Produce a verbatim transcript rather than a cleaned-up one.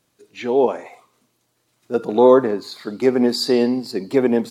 joy that the Lord has forgiven his sins and given him